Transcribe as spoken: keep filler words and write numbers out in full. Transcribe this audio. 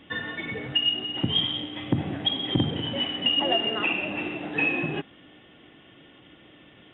I love you, Mom.